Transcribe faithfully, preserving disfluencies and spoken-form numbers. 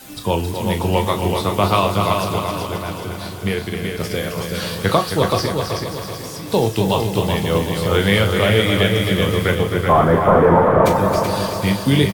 ollut niin kuin lokakuussa vähän alkaa kaksituhatta oli nähty mielipidemittaista eroa. Ja kaksi vuotta sitten toutumattomiin joukossa oli ne, jotka ei identifioitu republikaaniksi tai demokraatiksi. Niin yli